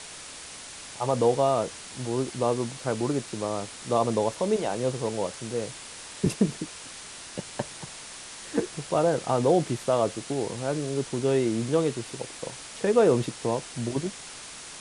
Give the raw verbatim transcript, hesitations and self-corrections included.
아마 너가 모르 나도 잘 모르겠지만 너 아마 너가 서민이 아니어서 그런 것 같은데 족발은 아 너무 비싸가지고 그냥 이거 도저히 인정해 줄 수가 없어. 최고의 음식 조합 모두